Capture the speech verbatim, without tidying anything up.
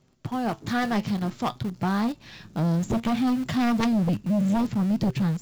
point of time I can afford to buy a second-hand car, then it will be easier for me to trans